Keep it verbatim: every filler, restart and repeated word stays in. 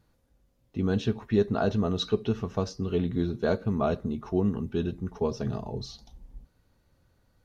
Die Mönche kopierten alte Manuskripte, verfassten religiöse Werke, malten Ikonen und bildeten Chorsänger aus.